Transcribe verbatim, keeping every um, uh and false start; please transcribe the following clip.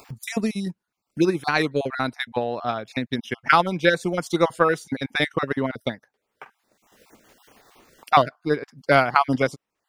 really, really valuable Roundtable uh, Championship. Halman, Jess, who wants to go first, and, and thank whoever you want to thank. Oh, uh, Halman, Jess.